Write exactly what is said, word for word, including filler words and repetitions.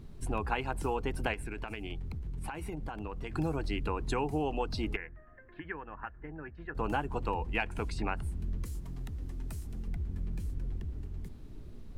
の開発をお手伝いするために最先端のテクノロジーと情報を用いて企業の発展の一助となることを約束します。